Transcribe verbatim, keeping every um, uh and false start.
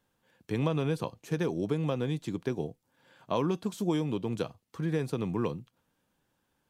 백만 원에서 최대 오백만 원이 지급되고 아울러 특수고용 노동자, 프리랜서는 물론